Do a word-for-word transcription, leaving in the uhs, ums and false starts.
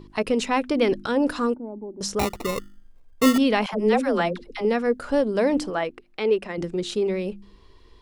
I contracted an unconquerable dislike of it. Indeed, I had never liked and never could learn to like any kind of machinery.